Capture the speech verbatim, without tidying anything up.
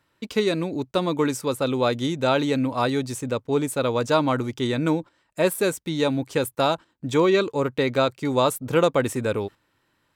ತನಿಖೆಯನ್ನು ಉತ್ತಮಗೊಳಿಸುವ ಸಲುವಾಗಿ ದಾಳಿಯನ್ನು ಆಯೋಜಿಸಿದ ಪೊಲೀಸರ ವಜಾ ಮಾಡುವಿಕೆಯನ್ನು ಎಸ್ಎಸ್ಪಿಯ ಮುಖ್ಯಸ್ಥ ಜೋಯಲ್ ಒರ್ಟೆಗಾ ಕ್ಯುವಾಸ್ ದೃಢಪಡಿಸಿದರು.